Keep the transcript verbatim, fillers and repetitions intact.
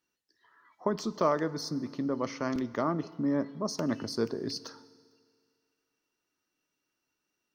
Heutzutage wissen die Kinder wahrscheinlich gar nicht mehr, was eine Kassette ist.